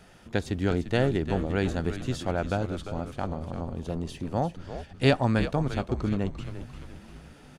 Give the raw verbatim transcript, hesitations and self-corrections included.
Là, c'est du retail, et bon, bah, voilà, ils investissent sur la base de ce qu'on va faire dans, dans les années suivantes. Et en même temps, bah, c'est un peu comme une I P.